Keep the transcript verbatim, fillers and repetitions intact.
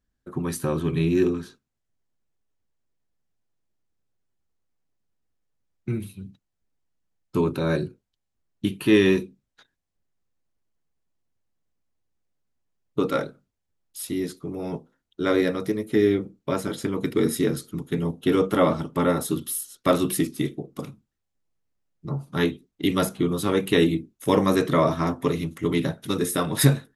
como Estados Unidos. Ujú. Total. Y que, total. Sí, es como la vida no tiene que basarse en lo que tú decías, como que no quiero trabajar para, subs- para subsistir, como para- no, hay, y más que uno sabe que hay formas de trabajar, por ejemplo, mira, ¿dónde estamos?